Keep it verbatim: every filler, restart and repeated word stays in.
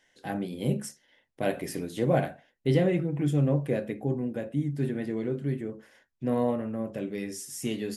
a mi ex para que se los llevara. Ella me dijo incluso, no, quédate con un gatito, yo me llevo el otro y yo, no, no, no, tal vez si ellos